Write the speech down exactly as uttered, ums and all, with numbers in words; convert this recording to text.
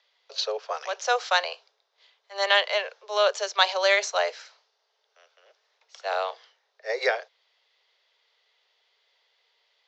What's so funny? What's so funny? And then uh, and below it says, my hilarious life. Mm-hmm. So. Uh, yeah.